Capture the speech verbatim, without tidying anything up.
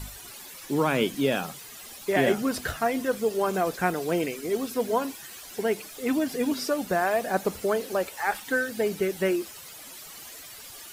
Right, yeah. yeah. Yeah, it was kind of the one that was kind of waning. It was the one, like, it was it was so bad at the point, like, after they did, they,